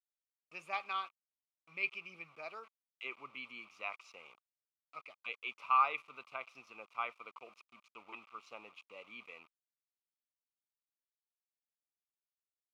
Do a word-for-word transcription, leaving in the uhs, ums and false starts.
Does that not make it even better? It would be the exact same. Okay. A, a tie for the Texans and a tie for the Colts keeps the win percentage dead even.